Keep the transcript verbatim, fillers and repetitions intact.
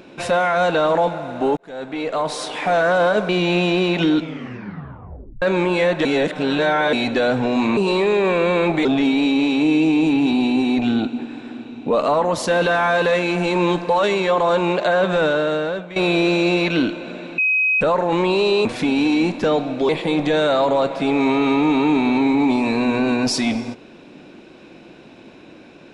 فعل ربك بأصحاب الفيل لم يجعل عيدهم بليل وأرسل عليهم طيرا أبابيل ترمي في تض حجارة من سجيل